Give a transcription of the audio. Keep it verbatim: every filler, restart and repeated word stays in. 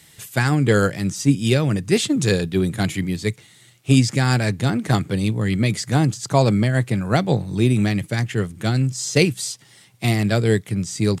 founder and C E O, in addition to doing country music, he's got a gun company where he makes guns. It's called American Rebel, leading manufacturer of gun safes and other concealed